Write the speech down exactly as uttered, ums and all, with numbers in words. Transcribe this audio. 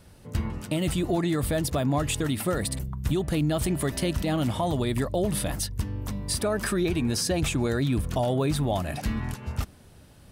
And if you order your fence by March thirty-first, you'll pay nothing for takedown and haul away of your old fence. Start creating the sanctuary you've always wanted.